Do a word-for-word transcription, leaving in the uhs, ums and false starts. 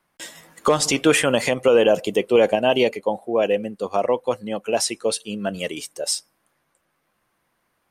Constituye un ejemplo de la arquitectura canaria que conjuga elementos barrocos, neoclásicos y manieristas.